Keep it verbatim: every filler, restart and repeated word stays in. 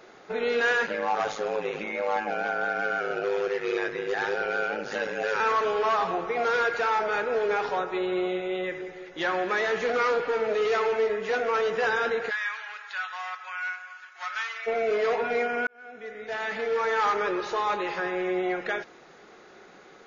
بالله ورسوله والنور الذي أنزلنا والله بما تعملون خبير. يوم يجمعكم ليوم الجمع ذلك يوم التغابن ومن يؤمن بالله ويعمل صالحا يكفر